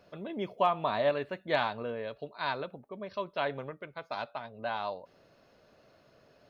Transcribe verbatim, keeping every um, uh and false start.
มันไม่มีความหมายอะไรสักอย่างเลยอะผมอ่านแล้วผมก็ไม่เข้าใจเหมือนมันเป็นภาษาต่างดาว